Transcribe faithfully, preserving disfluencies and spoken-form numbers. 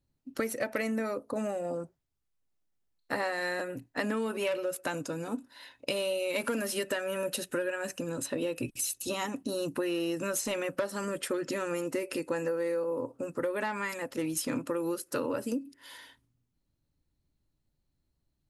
Pues aprendo como a, a no odiarlos tanto, ¿no? Eh, he conocido también muchos programas que no sabía que existían y pues no sé, me pasa mucho últimamente que cuando veo un programa en la televisión por gusto o así,